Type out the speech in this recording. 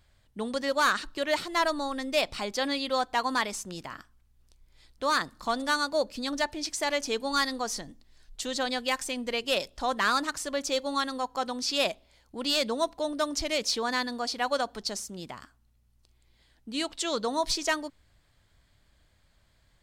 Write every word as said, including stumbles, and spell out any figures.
농부들과 학교를 하나로 모으는데 발전을 이루었다고 말했습니다. 또한 건강하고 균형 잡힌 식사를 제공하는 것은 주 저녁이 학생들에게 더 나은 학습을 제공하는 것과 동시에 우리의 농업 공동체를 지원하는 것이라고 덧붙였습니다. 뉴욕주 농업시장국